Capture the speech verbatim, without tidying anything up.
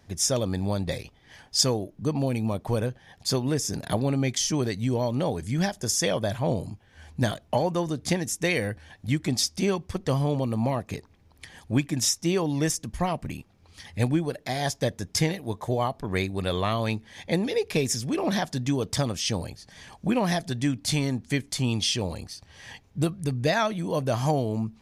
could sell them in one day. So good morning, Marquetta. So listen, I want to make sure that you all know if you have to sell that home, now, although the tenant's there, you can still put the home on the market. We can still list the property. And we would ask that the tenant will cooperate with allowing, in many cases, we don't have to do a ton of showings. We don't have to do ten, fifteen showings. The, the value of the home